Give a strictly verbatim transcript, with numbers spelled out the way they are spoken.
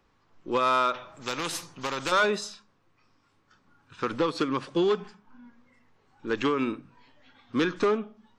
و The Lost Paradise الفردوس المفقود لجون ميلتون